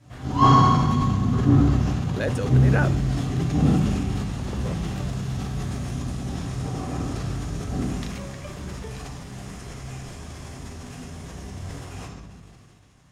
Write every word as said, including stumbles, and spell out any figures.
Let's open it up.